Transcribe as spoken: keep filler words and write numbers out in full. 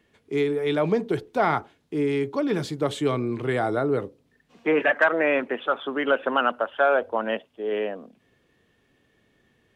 el, el aumento está. Eh, ¿Cuál es la situación real, Albert? Que la carne empezó a subir la semana pasada con este